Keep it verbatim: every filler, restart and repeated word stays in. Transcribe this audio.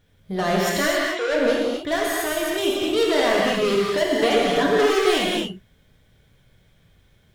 Lifestyle store में plus size में इतनी वैरायटी देखकर मैं दंग रह गई।